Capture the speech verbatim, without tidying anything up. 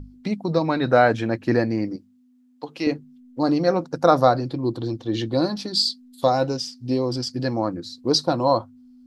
pico da humanidade naquele anime. Porque o anime é travado entre lutas entre gigantes, fadas, deuses e demônios. O Escanor